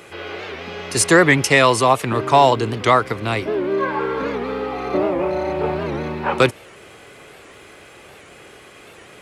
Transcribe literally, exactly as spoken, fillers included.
Disturbing tales often recalled in the dark of night. But